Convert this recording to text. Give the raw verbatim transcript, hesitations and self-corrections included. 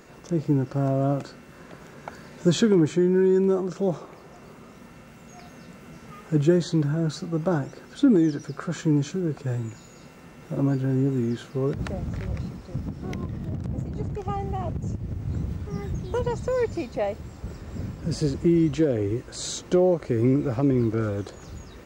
Taking the power out to the sugar machinery in that little adjacent house at the back. I presume they use it for crushing the sugar cane. I can't imagine any other use for it. Yeah, see what she did. Is it just behind that? Oh, I saw it, E J. This is E J stalking the hummingbird.